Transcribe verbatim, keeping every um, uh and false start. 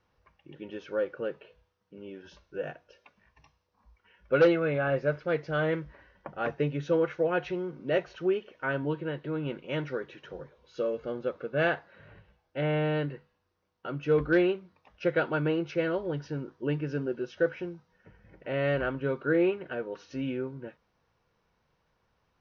you can just right click and use that. But anyway, guys, that's my time. Uh, thank you so much for watching. Next week, I'm looking at doing an Android tutorial, so thumbs up for that. And I'm Joe Green. Check out my main channel. Links in, link is in the description. And I'm Joe Green. I will see you next.